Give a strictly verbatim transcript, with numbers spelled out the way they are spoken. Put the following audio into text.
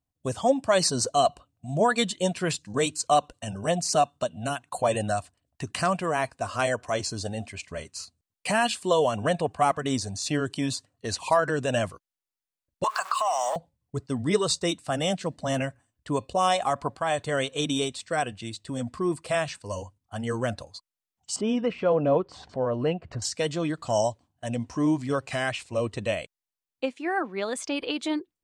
With home prices up, mortgage interest rates up, and rents up but not quite enough to counteract the higher prices and interest rates, cash flow on rental properties in Syracuse is harder than ever. Book a call with the Real Estate Financial Planner to apply our proprietary eighty-eight strategies to improve cash flow on your rentals. See the show notes for a link to schedule your call and improve your cash flow today. If you're a real estate agent,